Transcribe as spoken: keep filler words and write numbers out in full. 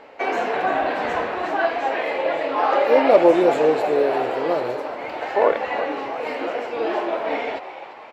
Es laborioso este jugar, ¿eh? Joder.